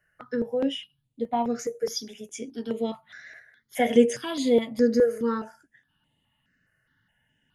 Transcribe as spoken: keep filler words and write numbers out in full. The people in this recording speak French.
heureux de ne pas avoir cette possibilité, de devoir faire les trajets, de devoir